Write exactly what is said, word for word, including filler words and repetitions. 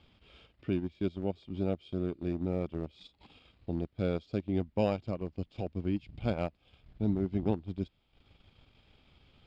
previous years. The wasp was in absolutely murderous on the pairs, taking a bite out of the top of each pair, then moving on to just